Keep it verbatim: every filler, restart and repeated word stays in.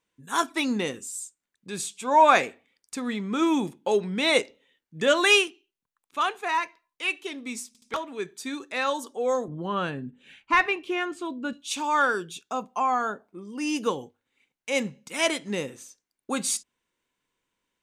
nothingness, destroy, to remove, omit, delete. Fun fact, it can be spelled with two L's or one. Having canceled the charge of our legal indebtedness, which